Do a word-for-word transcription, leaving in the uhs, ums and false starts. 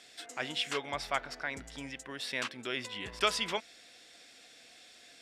a gente viu algumas facas caindo quinze por cento em dois dias. Então assim, vamos...